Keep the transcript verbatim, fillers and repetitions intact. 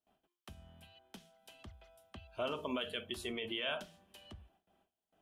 Halo pembaca P C Media,